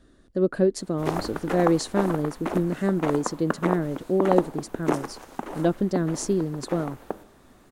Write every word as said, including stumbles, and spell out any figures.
There were coats of arms of the various families with whom the Hanburys had intermarried all over these panels, and up and down the ceiling as well.